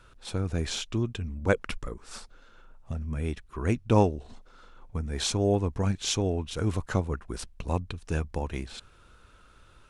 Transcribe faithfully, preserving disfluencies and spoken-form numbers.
So they stood and wept both, and made great dole when they saw the bright swords overcovered with blood of their bodies.